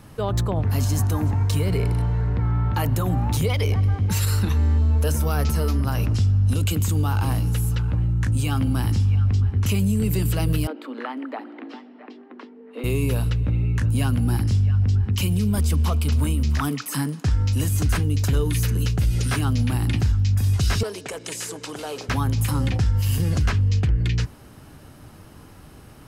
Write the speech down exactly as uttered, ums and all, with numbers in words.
dot com. I just don't get it. I don't get it. That's why I tell them, like, look into my eyes, young man. Can you even fly me out to London? Hey, uh, young man. Can you match your pocket weighing one ton? Listen to me closely, young man. Surely got the super like one tongue.